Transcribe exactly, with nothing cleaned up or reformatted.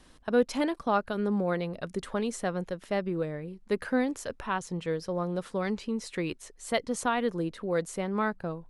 About ten o'clock on the morning of the twenty-seventh of February, the currents of passengers along the Florentine streets set decidedly towards San Marco.